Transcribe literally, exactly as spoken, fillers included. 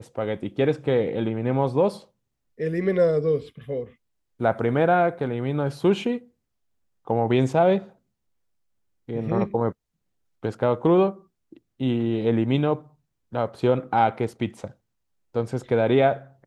espagueti. ¿Quieres que eliminemos dos? Elimina dos, por favor. La primera que elimino es sushi, como bien sabes, que no Ujú. come pescado crudo. Y elimino la opción A, que es pizza. Entonces quedaría